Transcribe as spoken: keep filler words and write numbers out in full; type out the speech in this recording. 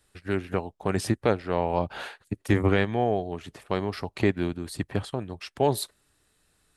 Je le, je le reconnaissais pas. Genre, euh, c'était vraiment, j'étais vraiment choqué de, de ces personnes. Donc, je pense